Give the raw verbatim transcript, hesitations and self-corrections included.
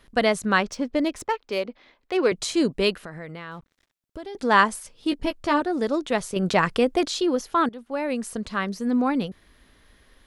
but as might have been expected, they were too big for her now. But at last he picked out a little dressing jacket that she was fond of wearing sometimes in the morning.